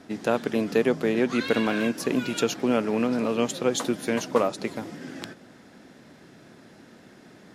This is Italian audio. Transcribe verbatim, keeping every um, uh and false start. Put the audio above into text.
per l'intero periodo di permanenza di ciascun alunno nella nostra istituzione scolastica.